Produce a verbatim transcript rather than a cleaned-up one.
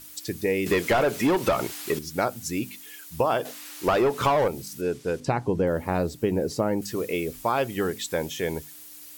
today. They've got a deal done. It is not Zeke, but La'el Collins, the, the tackle there, has been assigned to a five-year extension.